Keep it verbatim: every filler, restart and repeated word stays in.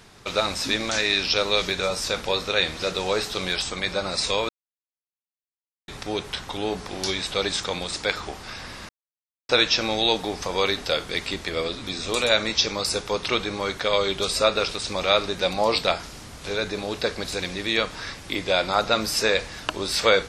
Dobar dan svima i želeo bih da vas sve pozdravim. Zadovoljstvo mi je što smo mi danas ovdje. Put klub u istorijskom uspehu. Stavit ćemo ulogu favorita ekipi Vizure, a mi ćemo se potrudimo i kao i do sada što smo radili da možda priredimo utakmicu zanimljivijom i da nadam se uz svoje